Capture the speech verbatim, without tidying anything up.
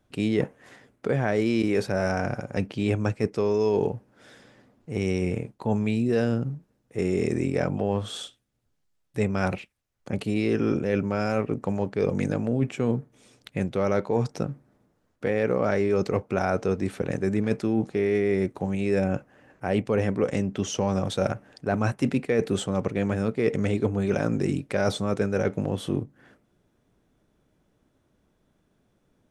Barranquilla. Pues ahí, o sea, aquí es más que todo eh, comida, eh, digamos, de mar. Aquí el, el mar como que domina mucho en toda la costa, pero hay otros platos diferentes. Dime tú qué comida hay, por ejemplo, en tu zona, o sea, la más típica de tu zona, porque me imagino que México es muy grande y cada zona tendrá como su...